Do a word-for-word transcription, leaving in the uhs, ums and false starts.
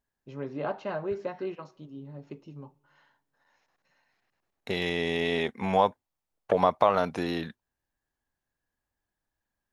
Et je me dis, ah tiens, oui, c'est intelligent ce qu'il dit, hein, effectivement. Et moi, pour ma part, l'un des